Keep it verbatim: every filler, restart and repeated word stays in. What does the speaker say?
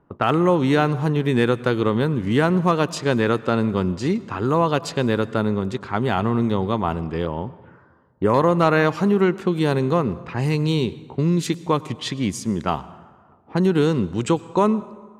달러 위안 환율이 내렸다 그러면 위안화 가치가 내렸다는 건지 달러화 가치가 내렸다는 건지 감이 안 오는 경우가 많은데요. 여러 나라의 환율을 표기하는 건 다행히 공식과 규칙이 있습니다. 환율은 무조건